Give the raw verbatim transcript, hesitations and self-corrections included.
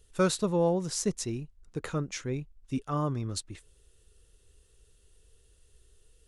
First of all, the city, the country, the army must be